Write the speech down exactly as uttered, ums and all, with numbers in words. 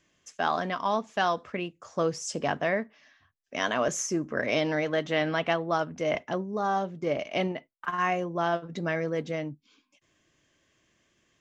fell, and it all fell pretty close together. And I was super in religion. Like I loved it. I loved it. And I loved my religion.